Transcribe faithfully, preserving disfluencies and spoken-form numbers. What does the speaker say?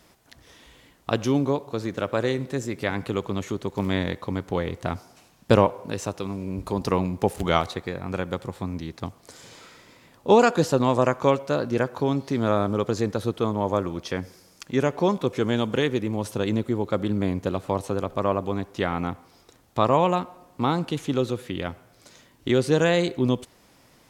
Aggiungo così tra parentesi che anche l'ho conosciuto come, come poeta, però è stato un incontro un po' fugace che andrebbe approfondito. Ora questa nuova raccolta di racconti me, la, me lo presenta sotto una nuova luce. Il racconto più o meno breve dimostra inequivocabilmente la forza della parola bonettiana, parola ma anche filosofia, e oserei uno